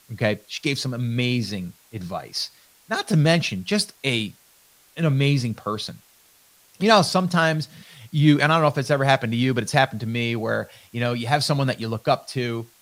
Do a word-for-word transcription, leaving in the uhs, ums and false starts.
Okay. She gave some amazing advice, not to mention just a, an amazing person. You know, sometimes you, and I don't know if it's ever happened to you, but it's happened to me where, you know, you have someone that you look up to